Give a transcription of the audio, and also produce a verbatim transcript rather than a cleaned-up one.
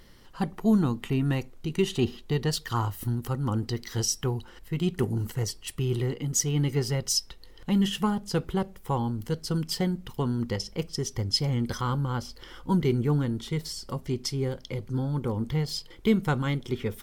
hat Bruno Klimek die Geschichte des Grafen von Monte Cristo für die Domfestspiele in Szene gesetzt. Eine schwarze Plattform wird zum Zentrum des existenziellen Dramas um den jungen Schiffsoffizier Edmond Dantes, dem vermeintliche